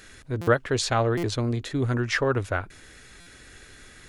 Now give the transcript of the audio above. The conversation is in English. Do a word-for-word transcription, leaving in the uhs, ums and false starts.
The director's salary is only two hundred short of that.